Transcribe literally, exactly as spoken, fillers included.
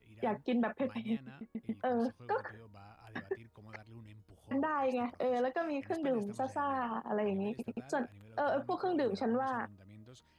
อยากกินแบบเผ็ดๆเออก็ได้ไงเออแล้วก็มีเครื่องดื่มซ่าๆอะไรอย่างนี้ส่วนเออพวกเครื่องดื่มฉันว่า